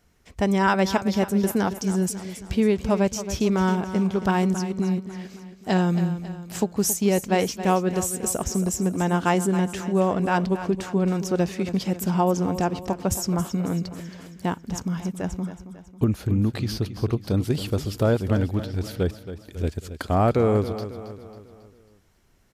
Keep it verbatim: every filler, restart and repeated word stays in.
Dann ja, aber ich habe mich halt so ein bisschen auf dieses Period-Poverty-Thema im globalen Süden ähm, fokussiert, weil ich glaube, das ist auch so ein bisschen mit meiner Reisenatur und andere Kulturen und so, da fühle ich mich halt zu Hause und da habe ich Bock, was zu machen und ja, das mache ich jetzt erstmal. Und für Nookies das Produkt an sich, was ist da jetzt? Ich meine, gut, ist jetzt vielleicht, ihr seid jetzt gerade so